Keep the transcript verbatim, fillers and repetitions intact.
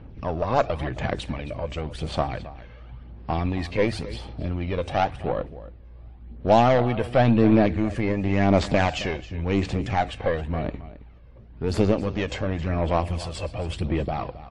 a lot of your tax money, all jokes aside, on these cases, and we get attacked for it. Why are we defending that goofy Indiana statute and wasting taxpayers' money? This isn't what the Attorney General's office is supposed to be about.